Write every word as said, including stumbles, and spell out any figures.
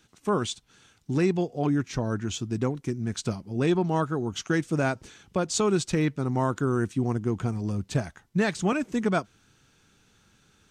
First, label all your chargers so they don't get mixed up. A label marker works great for that, but so does tape and a marker if you want to go kind of low tech. Next, when I think about